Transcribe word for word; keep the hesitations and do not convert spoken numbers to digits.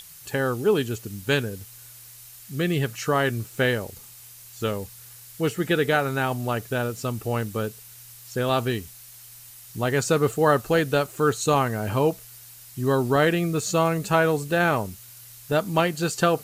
Terra really just invented. Many have tried and failed. So, wish we could have gotten an album like that at some point, but c'est la vie. Like I said before I played that first song, I hope you are writing the song titles down. That might just help